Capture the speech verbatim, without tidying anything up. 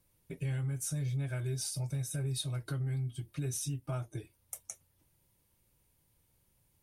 Et un médecin généraliste sont installés sur la commune du Plessis-Pâté.